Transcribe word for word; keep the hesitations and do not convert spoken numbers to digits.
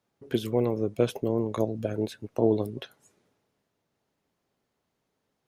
The group is one of the best known girl bands in Poland.